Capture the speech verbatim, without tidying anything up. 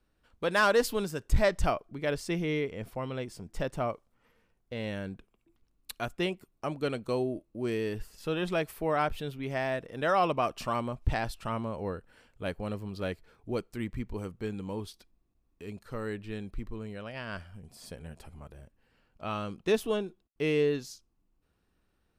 But now this one is a TED Talk. We got to sit here and formulate some TED Talk. And I think I'm going to go with, so there's like four options we had, and they're all about trauma, past trauma, or like one of them's like, what three people have been the most encouraging people, and you're like, ah, I'm sitting there talking about that. Um, this one is